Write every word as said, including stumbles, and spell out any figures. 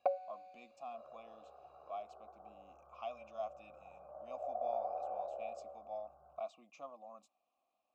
are big-time players who I expect to be highly drafted in real football as well as fantasy football. Last week, Trevor Lawrence